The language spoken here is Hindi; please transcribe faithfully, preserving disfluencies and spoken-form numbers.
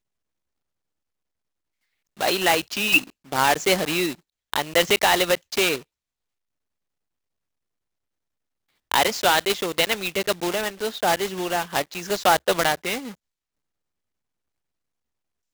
भाई इलायची, बाहर से हरी, अंदर से काले बच्चे। अरे स्वादिष्ट होते हैं ना, मीठे का बोला मैंने, तो स्वादिष्ट बोला, हर चीज का स्वाद तो बढ़ाते हैं।